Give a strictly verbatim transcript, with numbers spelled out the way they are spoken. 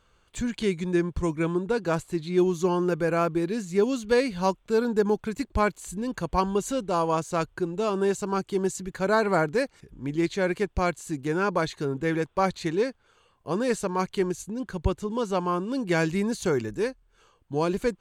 Türkiye Gündemi programında gazeteci Yavuz Oğan'la beraberiz. Yavuz Bey, Halkların Demokratik Partisi'nin kapanması davası hakkında Anayasa Mahkemesi bir karar verdi. Milliyetçi Hareket Partisi Genel Başkanı Devlet Bahçeli, Anayasa Mahkemesi'nin kapatılma zamanının geldiğini söyledi. Muhalefet